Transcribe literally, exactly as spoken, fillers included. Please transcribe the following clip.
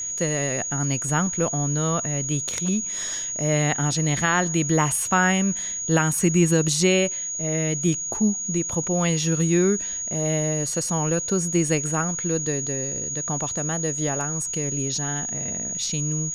Euh, en exemple, là, on a euh, des cris, euh, en général des blasphèmes, lancer des objets, euh, des coups, des propos injurieux. Euh, ce sont là tous des exemples là, de, de, de comportements de violence que les gens euh, chez nous